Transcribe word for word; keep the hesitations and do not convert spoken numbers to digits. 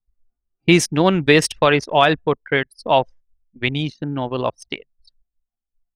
He is known best for his oil portraits of Venetian noble of state.